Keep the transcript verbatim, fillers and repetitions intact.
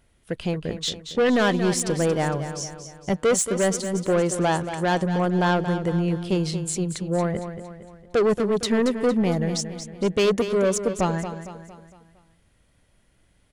For Cambridge, we're not used to late hours. At this, the rest of the boys laughed rather more loudly than the occasion seemed to warrant. But with a return of good manners, they bade the girls goodbye.